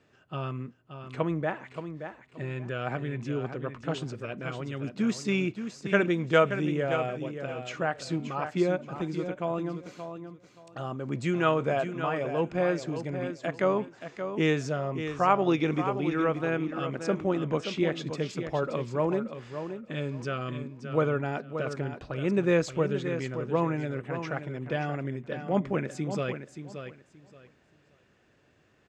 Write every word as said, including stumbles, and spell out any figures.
Um, um, coming back, coming back, and uh, having and, to deal uh, with the repercussions of that now. And you know, we do now. see, we do see they're kind of being dubbed the, uh, what, the uh, tracksuit mafia, track I think is what they're calling them. Um, and we do know um, that do know Maya that Lopez, who's going to be Echo, Echo, is, um, is probably going to be the leader of them. Um, at some point in the book, she actually takes the part of Ronin, and um, whether or not that's going to play into this, where there's going to be another Ronin, and they're kind of tracking them down. I mean, at one point, it seems like.